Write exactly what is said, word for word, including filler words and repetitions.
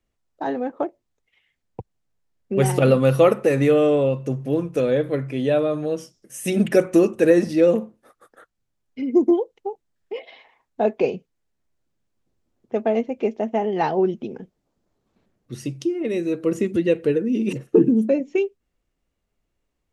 a lo mejor. Pues a lo Dale. mejor te dio tu punto, ¿eh? Porque ya vamos cinco tú, tres yo. Ok, ¿te parece que esta sea la última? Pues si quieres, de por sí pues ya perdí. Pues sí.